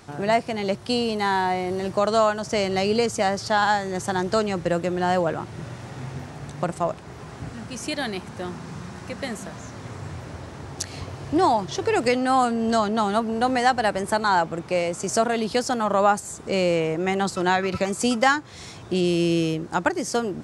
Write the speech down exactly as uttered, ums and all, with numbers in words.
Me la dejen en la esquina, en el cordón, no sé, en la iglesia allá en San Antonio, pero que me la devuelvan. Por favor. Los que hicieron esto, ¿qué pensás? No, yo creo que no, no, no, no, no me da para pensar nada, porque si sos religioso no robás eh, menos una virgencita. Y aparte son